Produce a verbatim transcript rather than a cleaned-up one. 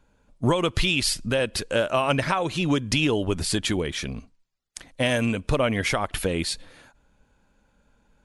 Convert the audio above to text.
wrote a piece that uh, on how he would deal with the situation and put on your shocked face.